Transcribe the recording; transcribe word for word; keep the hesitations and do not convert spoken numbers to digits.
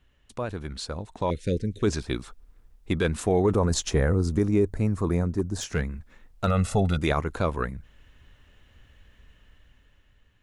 In spite of himself, Clark felt inquisitive. He bent forward on his chair as Villiers painfully undid the string and unfolded the outer covering.